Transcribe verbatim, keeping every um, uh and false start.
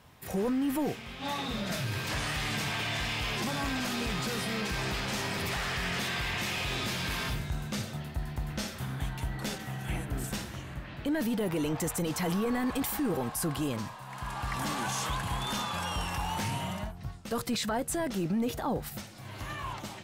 Auf hohem Niveau. Immer wieder gelingt es den Italienern, in Führung zu gehen. Doch die Schweizer geben nicht auf.